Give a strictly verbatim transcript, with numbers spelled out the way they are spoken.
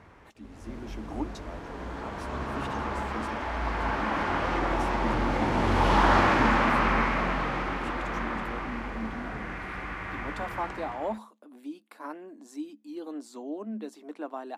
Die seelische Grundhaltung absolut wichtig ist fürs Die Mutter fragt ja auch, wie kann sie ihren Sohn, der sich mittlerweile